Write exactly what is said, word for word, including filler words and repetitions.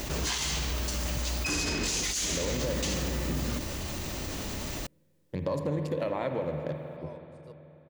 لو انت انت اصلا ليك في الالعاب ولا مش عارف؟ اه بالظبط.